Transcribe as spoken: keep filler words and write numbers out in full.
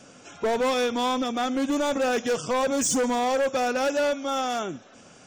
بابا امام من میدونم رگ خواب شما رو بلدم من.